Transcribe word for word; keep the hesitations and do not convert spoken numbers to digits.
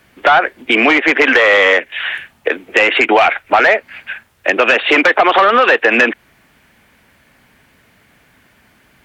y muy difícil de, de situar, ¿vale? Entonces siempre estamos hablando de tendencia.